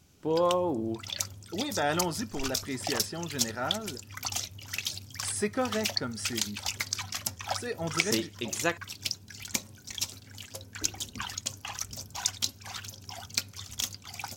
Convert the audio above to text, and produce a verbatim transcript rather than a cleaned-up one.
pas ou... Oui, ben allons-y pour l'appréciation générale. C'est correct comme série. Tu sais, on dirait... C'est que... exact.